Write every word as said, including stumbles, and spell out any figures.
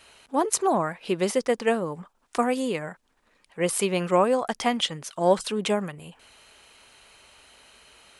Once more he visited Rome for a year, receiving royal attentions all through Germany.